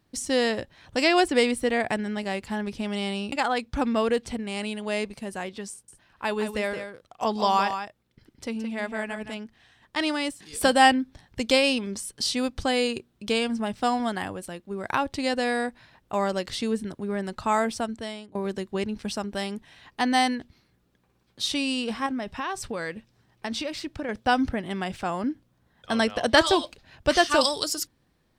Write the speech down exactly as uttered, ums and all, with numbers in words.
to like I was a babysitter, and then like I kind of became a nanny. I got like promoted to nanny in a way because I just I was, I was there, there a lot, a lot taking, taking care of her and everything. Anyways, yeah. So then the games, she would play games on my phone when I was like we were out together, or like she was in the, we were in the car or something, or we were like waiting for something, and then she had my password, and she actually put her thumbprint in my phone, and oh, like no. th- that's oh, okay, but that's how old was this?